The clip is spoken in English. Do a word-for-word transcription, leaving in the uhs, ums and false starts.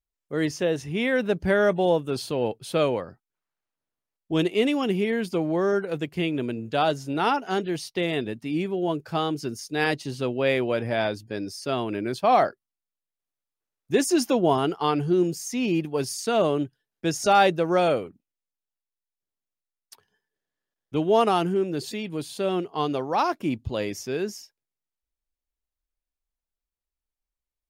where he says, "Hear the parable of the sower. When anyone hears the word of the kingdom and does not understand it, the evil one comes and snatches away what has been sown in his heart. This is the one on whom seed was sown beside the road. The one on whom the seed was sown on the rocky places